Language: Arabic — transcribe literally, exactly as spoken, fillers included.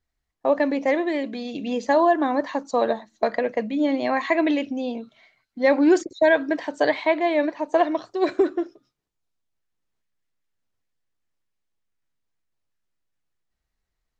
هو كان بيتهيألي بي بي بيصور مع مدحت صالح، فكانوا كاتبين يعني هو حاجة من الاتنين، يا ابو يوسف شرب مدحت صالح حاجة، يا مدحت صالح مخطوب.